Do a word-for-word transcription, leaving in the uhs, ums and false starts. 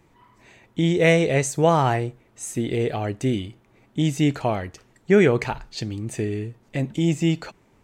E A S Y C A R D， Easy Card， 悠游卡是名词。An easy